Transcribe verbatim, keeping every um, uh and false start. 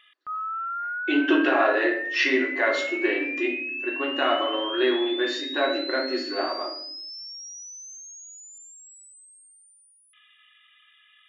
In totale circa studenti frequentavano le università di Bratislava.